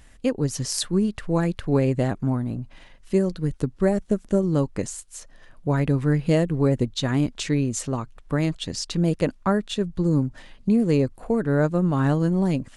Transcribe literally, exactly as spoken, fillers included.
It was a sweet white way that morning, filled with the breath of the locusts. Wide overhead, where the giant trees locked branches to make an arch of bloom nearly a quarter of a mile in length,